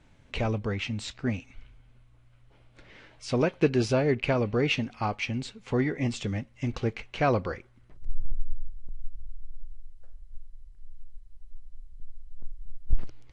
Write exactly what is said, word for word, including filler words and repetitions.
calibration screen. Select the desired calibration options for your instrument and click Calibrate.